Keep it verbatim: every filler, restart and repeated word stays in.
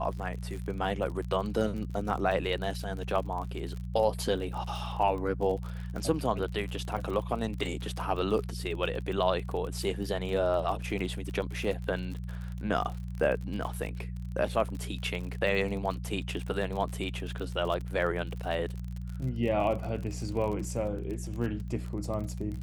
automated who've been made like redundant and that lately, and they're saying the job market is utterly horrible. And sometimes I do just take a look on Indeed just to have a look to see what it'd be like, or to see if there's any uh, opportunities for me to jump ship. And no, they're nothing. Aside from teaching, they only want teachers, but they only want teachers because they're like very underpaid. Yeah, I've heard this as well. It's a it's a really difficult time to be